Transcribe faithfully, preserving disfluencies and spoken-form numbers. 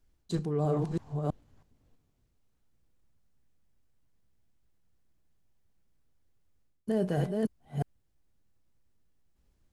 몰라요. 네네.